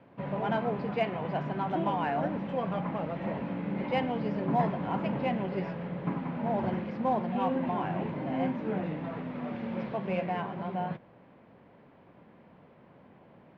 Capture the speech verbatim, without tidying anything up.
From when I walk to General's, that's another two, mile. It's two and a half miles, that's right. The General's isn't more than, I think General's is more than, it's more than half a mile from there. It's probably about another